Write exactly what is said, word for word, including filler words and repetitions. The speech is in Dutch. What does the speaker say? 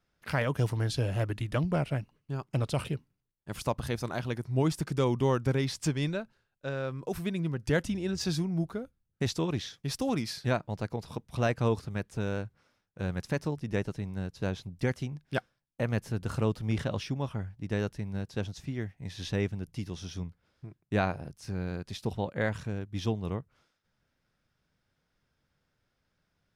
ga je ook heel veel mensen hebben die dankbaar zijn. Ja. En dat zag je. En Verstappen geeft dan eigenlijk het mooiste cadeau door de race te winnen. Um, overwinning nummer dertien in het seizoen, Moeke. Historisch. Historisch. Ja, want hij komt op gelijke hoogte met, uh, uh, met Vettel. Die deed dat in uh, twintig dertien. Ja. En met uh, de grote Michael Schumacher. Die deed dat in uh, tweeduizend vier, in zijn zevende titelseizoen. Hm. Ja, het, uh, het is toch wel erg uh, bijzonder hoor.